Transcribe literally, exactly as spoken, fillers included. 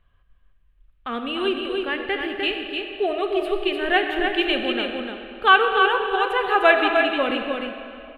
আমি ওই দোকানটা থেকে কোনো কিছু কেনার আর ঝুঁকি নেব না, কারণ ওরা পচা খাবার বিক্রি করে।